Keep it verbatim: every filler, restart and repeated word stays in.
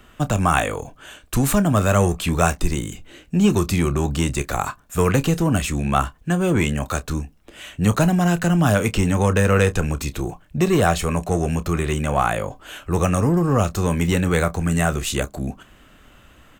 Matamayo, tufa na madharau kiuga atiri, niĩ gũtirĩ ũndũ ũngĩnjĩka, thondeketwo na cuma, na we wĩ nyoka tu. Nyoka na marakara mayo ĩkĩnyogonda ĩrorete mũtitũ, ndĩrĩ yaconoka ũguo mũtũrĩre-inĩ wayo. Rũgano rũrũ rũratũthomithia nĩ wega kũmenya thũ ciaku.